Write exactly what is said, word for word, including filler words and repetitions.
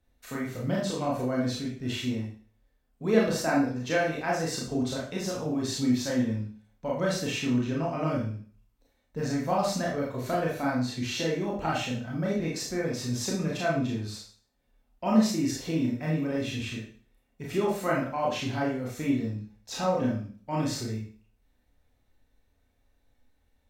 free from Mental Health Awareness Week this year. We understand that the journey as a supporter isn't always smooth sailing, but rest assured you're not alone. There's a vast network of fellow fans who share your passion and may be experiencing similar challenges. Honesty is key in any relationship. If your friend asks you how you are feeling, tell them honestly.